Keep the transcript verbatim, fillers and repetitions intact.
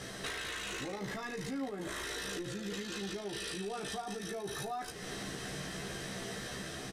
What I'm kind of doing is either you can go, you want to probably go clock